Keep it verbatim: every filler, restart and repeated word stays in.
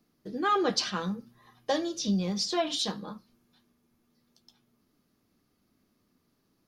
那么长，等你几年算什么？